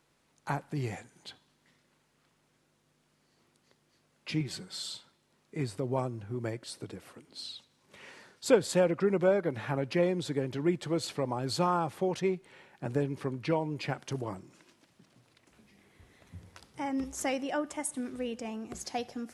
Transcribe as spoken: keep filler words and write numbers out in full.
at the end. Jesus is the one who makes the difference. So Sarah Gruneberg and Hannah James are going to read to us from Isaiah forty and then from John chapter one. Um, so the Old Testament reading is taken